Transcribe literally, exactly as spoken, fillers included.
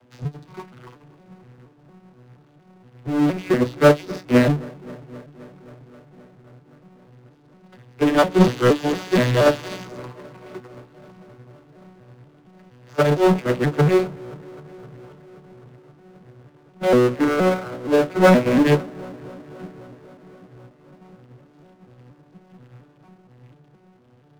Make sure to stretch the skin. Clean up the circle skin dust. Cycle trajectory. Move to left right-handed.